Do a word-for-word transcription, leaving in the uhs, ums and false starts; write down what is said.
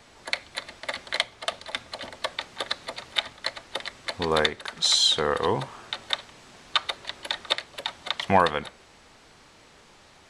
like so. It's more of an